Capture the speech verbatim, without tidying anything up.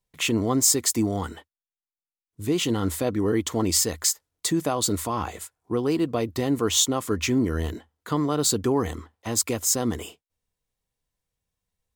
Section one sixty-one. Vision on February twenty-sixth, two thousand five, related by Denver Snuffer Junior in Come Let Us Adore Him, as Gethsemane.